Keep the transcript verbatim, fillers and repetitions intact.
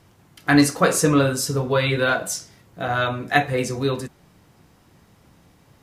and it's quite similar to the way that um, epes are wielded.